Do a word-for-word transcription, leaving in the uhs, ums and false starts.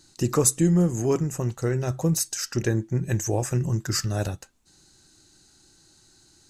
Die Kostüme wurden von Kölner Kunststudenten entworfen und geschneidert.